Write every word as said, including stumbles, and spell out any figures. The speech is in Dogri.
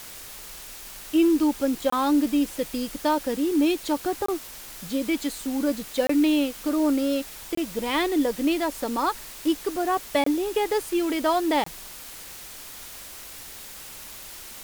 हिंदू पंचांग दी सटीकता करी में चकत आं, जेह्दे च सूरज चढ़ने, घरोने ते ग्रैह्ण लग्गने दा समां इक बरा पैह्लें गै दस्सी ओड़े दा होंदा ऐ।